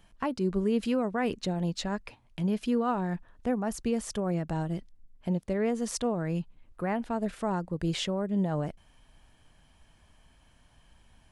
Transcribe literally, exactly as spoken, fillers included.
I do believe you are right, Johnny Chuck, and if you are, there must be a story about it. And if there is a story, Grandfather Frog will be sure to know it.